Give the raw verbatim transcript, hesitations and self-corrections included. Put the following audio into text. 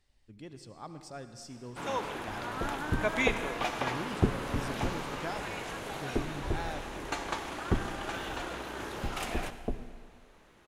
to get it. So I'm excited to see those. Oh, capito. The loser is a winner for Cowboys because you have